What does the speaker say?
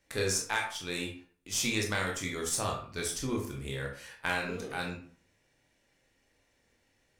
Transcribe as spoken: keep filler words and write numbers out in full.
because actually she is married to your son. There's two of them here, and and